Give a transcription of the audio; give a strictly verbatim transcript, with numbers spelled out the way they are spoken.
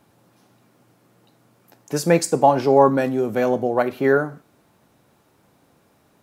This makes the Bonjour menu available right here.